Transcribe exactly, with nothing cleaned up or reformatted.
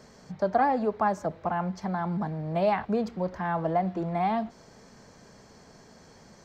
สตราอายุปลายสปรามชนะมันเนี่ยมีจมูกทาเวลันติน่า